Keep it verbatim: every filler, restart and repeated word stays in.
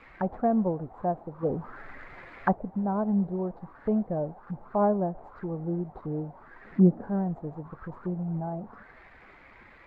I trembled excessively. I could not endure to think of, and far less to allude to, the occurrences of the preceding night.